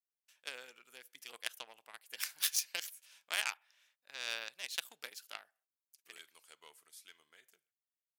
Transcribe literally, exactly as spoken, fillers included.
Uh, dat heeft Pieter ook echt al wel een paar keer tegen me gezegd. Maar ja, uh, nee, ze zijn goed bezig daar. Wil je het nog hebben over een slimme meter?